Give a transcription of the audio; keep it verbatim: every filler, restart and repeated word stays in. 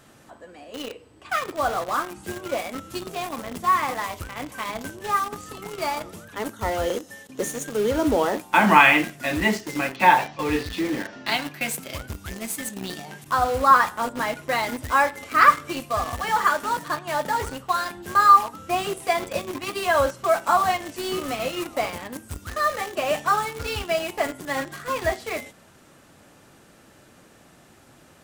好的没？看过了汪星人，今天我们再来谈谈喵星人。I'm Carly. This is Louis L'Amour. I'm Ryan, and this is my cat, Otis Junior I'm Kristen, and this is Mia. A lot of my friends are cat people. 我有好多朋友都喜欢猫。They sent in videos for O M G 美语 fans. 他们给 O M G 美语粉丝们拍了视频。